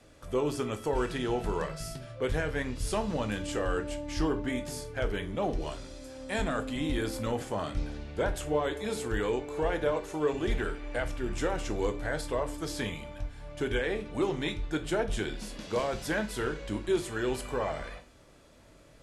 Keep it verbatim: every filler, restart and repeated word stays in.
those in authority over us. But having someone in charge sure beats having no one. Anarchy is no fun. That's why Israel cried out for a leader after Joshua passed off the scene. Today, we'll meet the judges, God's answer to Israel's cry.